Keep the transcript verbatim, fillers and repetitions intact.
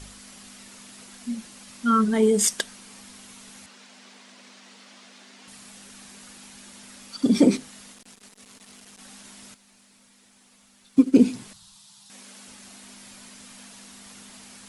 हाँ, हाईएस्ट।